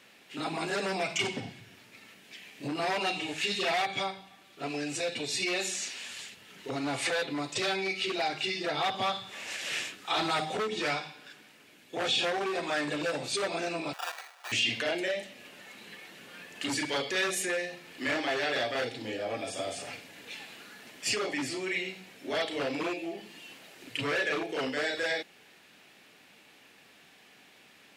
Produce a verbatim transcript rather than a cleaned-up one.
na maneno matupu. Unaona tukija hapa na mwenzetu C S wana Fred Matiang'i, kila akija hapa anakuja kwa shauri ya maendeleo, sio maneno matupu. Tushikane, tusipoteze mema yale ambayo tumeyaona sasa. Sio vizuri watu wa Mungu tuende huko mbele